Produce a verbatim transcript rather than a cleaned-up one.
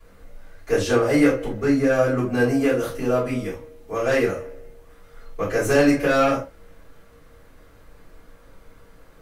كالجمعية الطبية اللبنانية الاغترابية وغيرها، وكذلك